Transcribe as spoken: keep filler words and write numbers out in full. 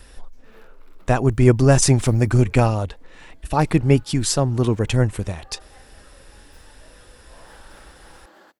That would be a blessing from the good God, if I could make you some little return for that.